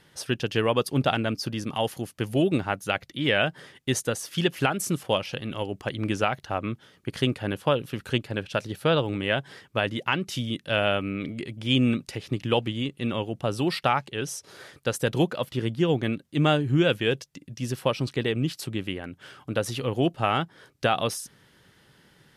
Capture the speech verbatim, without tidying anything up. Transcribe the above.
Was Richard J. Roberts unter anderem zu diesem Aufruf bewogen hat, sagt er, ist, dass viele Pflanzenforscher in Europa ihm gesagt haben, wir kriegen keine, wir kriegen keine staatliche Förderung mehr, weil die Anti-Gentechnik-Lobby in Europa so stark ist, dass der Druck auf die Regierungen immer höher wird, diese Forschungsgelder eben nicht zu gewähren. Und dass sich Europa da aus